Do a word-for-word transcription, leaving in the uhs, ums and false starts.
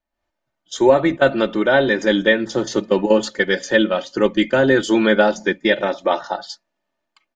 Su hábitat natural es el denso sotobosque de selvas tropicales húmedas de tierras bajas.